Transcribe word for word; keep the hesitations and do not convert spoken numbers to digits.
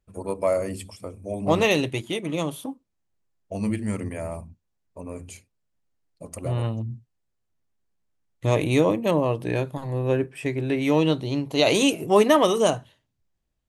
O da bayağı iyi kuşlar. O Olmanın. nereli peki biliyor musun? Onu bilmiyorum ya. Onu hiç hatırlayamadım. Hmm. Ya iyi oynuyorlardı ya kanka garip bir şekilde iyi oynadı. Inter. Ya iyi oynamadı da.